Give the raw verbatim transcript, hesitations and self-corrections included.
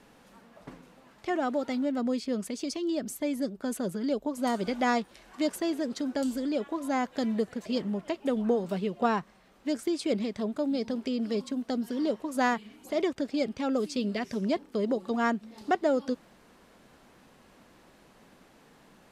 Theo đó, Bộ Tài nguyên và Môi trường sẽ chịu trách nhiệm xây dựng cơ sở dữ liệu quốc gia về đất đai. Việc xây dựng trung tâm dữ liệu quốc gia cần được thực hiện một cách đồng bộ và hiệu quả. Việc di chuyển hệ thống công nghệ thông tin về trung tâm dữ liệu quốc gia sẽ được thực hiện theo lộ trình đã thống nhất với Bộ Công an, bắt đầu từ